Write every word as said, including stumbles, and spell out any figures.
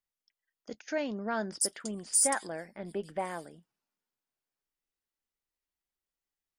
The train runs between Stettler and Big Valley.